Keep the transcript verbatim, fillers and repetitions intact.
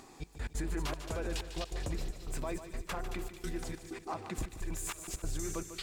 Sind wir mal bei der Tour, nicht zwei Taggefühl, jetzt wird abgefühlt ins Asyl,